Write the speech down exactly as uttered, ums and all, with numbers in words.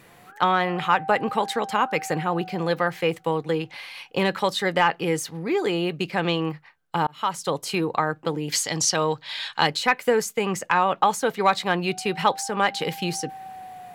on hot-button cultural topics and how we can live our faith boldly in a culture that is really becoming uh, hostile to our beliefs. And so uh, check those things out. Also, if you're watching on YouTube, helps so much if you subscribe.